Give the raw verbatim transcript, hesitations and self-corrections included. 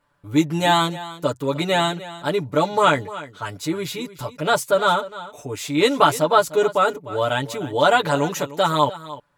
विज्ञान, तत्वगिन्यान आनी ब्रह्मांड हांचेविशीं थकनासतना खोशयेन भासाभास करपांत वरांचीं वरां घालोवंक शकतां हांव.